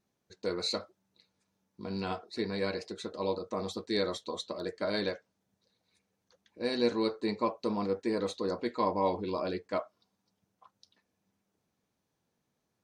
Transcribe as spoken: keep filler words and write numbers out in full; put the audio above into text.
yhteydessä mennään siinä järjestyksessä, aloitetaan noista tiedostoista. Eli eilen, eilen ruvettiin katsomaan niitä tiedostoja pikavauhilla, eli